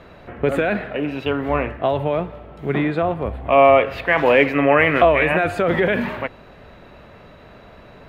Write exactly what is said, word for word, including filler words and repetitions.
What's that? I use this every morning. Olive oil? What do you use olive oil for? Uh, scramble eggs in the morning. Oh, isn't that so good?